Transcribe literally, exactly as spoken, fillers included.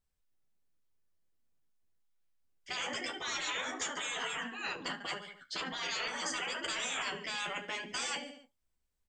Fíjate que podría nunca traer después, o sea, podríamos hacer que traigan, que de repente